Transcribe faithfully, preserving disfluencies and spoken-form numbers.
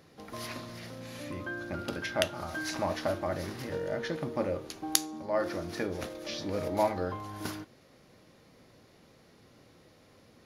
You can put a tri uh, small tripod in here. Actually, I can put a, a large one too, which is a little longer.